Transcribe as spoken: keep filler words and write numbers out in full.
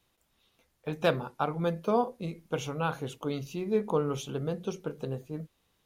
El tema, argumento y personajes coincide con los elementos pertenecientes